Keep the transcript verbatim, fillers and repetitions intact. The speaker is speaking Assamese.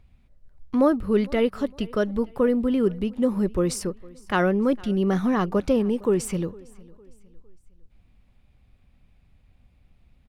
মই ভুল তাৰিখত টিকট বুক কৰিম বুলি উদ্বিগ্ন হৈ পৰিছোঁ কাৰণ মই তিনি মাহৰ আগতে এনে কৰিছিলোঁ।